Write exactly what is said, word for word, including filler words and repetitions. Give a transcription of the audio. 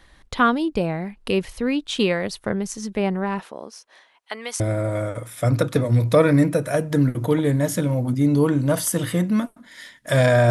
Tommy Dare gave three cheers for Missus Van Raffles, and Miss آه، فانت بتبقى مضطر ان انت تقدم لكل الناس اللي موجودين دول نفس الخدمة. آه،